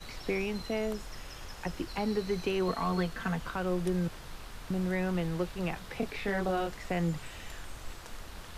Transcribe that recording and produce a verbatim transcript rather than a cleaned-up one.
experiences. At the end of the day, we're all like kind of cuddled in the room and looking at picture books, and